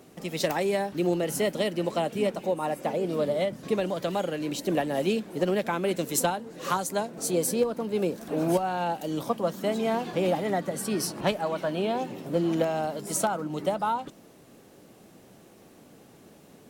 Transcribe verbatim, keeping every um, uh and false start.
في شرعية لممارسات غير ديمقراطية تقوم على التعيين والولاءات كما المؤتمر اللي مش تملع عليه. إذن هناك عملية انفصال حاصلة سياسية وتنظيمية. والخطوة الثانية هي إعلان عن تأسيس هيئة وطنية للاتصال والمتابعة.